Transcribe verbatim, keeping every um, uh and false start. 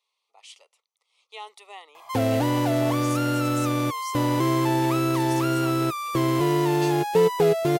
başladı. Jan Duany